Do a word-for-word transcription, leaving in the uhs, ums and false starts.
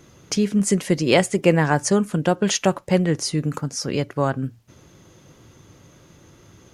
Tiefen sind für die erste Generation von Doppelstock-Pendelzügen konstruiert worden.